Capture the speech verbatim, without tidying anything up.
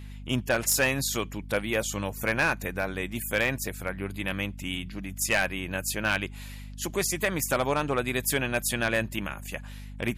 In tal senso, tuttavia, sono frenate dalle differenze fra gli ordinamenti giudiziari nazionali. Su questi temi sta lavorando la Direzione Nazionale Antimafia.